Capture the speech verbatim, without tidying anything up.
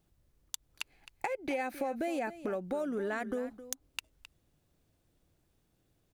Eɖe afɔ be yeakplɔ bɔlu la ɖo.